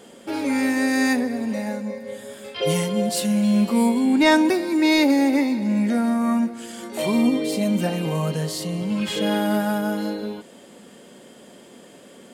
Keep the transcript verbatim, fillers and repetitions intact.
月亮，年轻姑娘的面容浮现在我的心上。